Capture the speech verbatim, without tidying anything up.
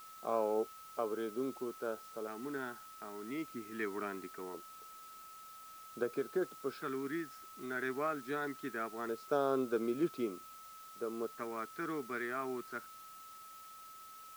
او اوریدونکو ته سلامونه او نیکی هیلې وړاندې کوم. د کرکټ په شل وریز نړیوال جام کې د افغانستان د ملي ټیم د متواترو بریاوو څخه